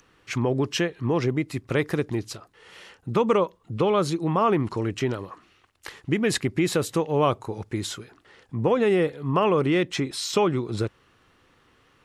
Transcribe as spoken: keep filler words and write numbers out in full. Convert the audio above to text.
moguće može biti prekretnica. Dobro dolazi u malim količinama. Biblijski pisac to ovako opisuje. Bolje je malo riječi solju za